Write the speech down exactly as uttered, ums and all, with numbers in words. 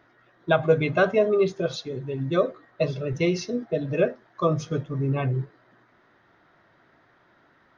La propietat i administració del lloc es regeixen pel dret consuetudinari.